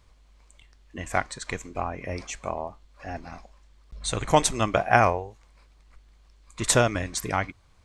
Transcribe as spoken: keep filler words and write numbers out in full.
and in fact it's given by h bar m l. So the quantum number L determines the